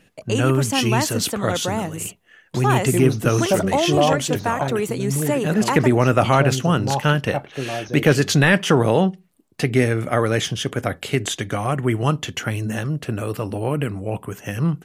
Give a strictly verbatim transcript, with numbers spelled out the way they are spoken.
eighty percent less than similar brands. We Plus, need to give those relationships only works with factories that use safe. Now, this can be one of the hardest ones, can't it? Because it's natural to give our relationship with our kids to God. We want to train them to know the Lord and walk with Him.